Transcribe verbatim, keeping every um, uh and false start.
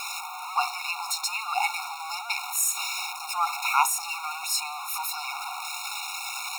what you're able to do, and it limits the throwing capacity in order to fulfill your goal.